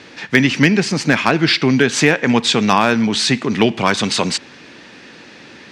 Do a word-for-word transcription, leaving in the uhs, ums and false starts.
wenn ich mindestens eine halbe Stunde sehr emotionalen Musik und Lobpreis und sonst.